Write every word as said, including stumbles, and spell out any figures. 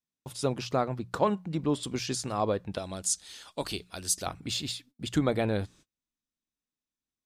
zusammengeschlagen. Wie konnten die bloß so beschissen arbeiten damals? Okay, alles klar. Ich, ich, ich tue mal gerne